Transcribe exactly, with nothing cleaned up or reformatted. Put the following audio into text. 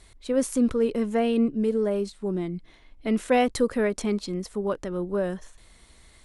She was simply a vain, middle-aged woman, and Frere took her attentions for what they were worth.